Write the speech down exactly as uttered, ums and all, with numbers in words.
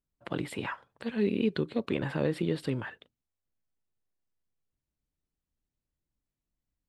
policía. Pero ¿y y tú qué opinas? A ver si yo estoy mal.